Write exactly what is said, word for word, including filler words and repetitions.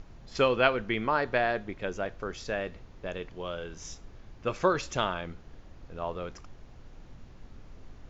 So that would be my bad, because I first said that it was the first time, and although it's